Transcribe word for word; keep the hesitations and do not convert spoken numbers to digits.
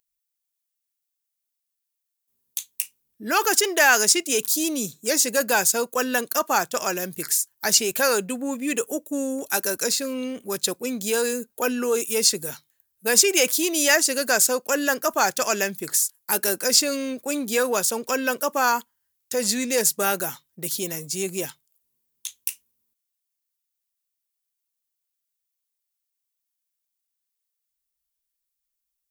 Lokacin da Rashid Yekini ya shiga gasar ƙwallon ƙafa ta Olympics a shekarar dubu biyu da uku a ƙarƙashin wacce ƙungiyar ƙwallo ya shiga. Rashid Yekini ya shiga gasar ƙwallon ƙafa ta Olympics a ƙarƙashin ƙungiyar wasan ƙwallon ƙafa ta Julius Berger da ke Najeriya.